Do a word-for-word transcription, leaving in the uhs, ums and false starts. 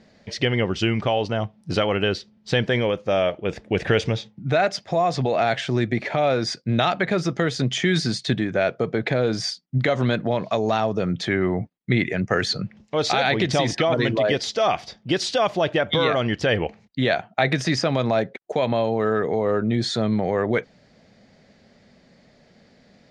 Thanksgiving over Zoom calls now? Is that what it is? Same thing with uh, with with Christmas? That's plausible, actually, because not because the person chooses to do that, but because government won't allow them to meet in person. Oh, it's I, I could tell government like, to get stuffed. Get stuffed like that bird yeah. on your table. Yeah, I could see someone like Cuomo or or Newsom or what.